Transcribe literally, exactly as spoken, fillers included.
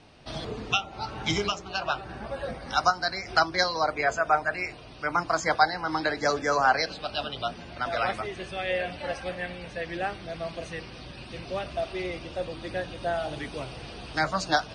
Bang, izin Bang sebentar Bang. Abang tadi tampil luar biasa Bang. Tadi memang persiapannya memang dari jauh-jauh hari atau seperti apa nih Bang penampilannya Bang? Sesuai yang respon yang saya bilang, memang Persib tim kuat tapi kita buktikan kita lebih kuat. Nervous nggak?